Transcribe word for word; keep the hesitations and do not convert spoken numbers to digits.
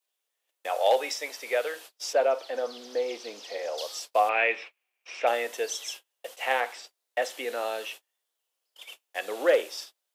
Now, all these things together set up an amazing tale of spies, scientists, attacks, espionage, and the race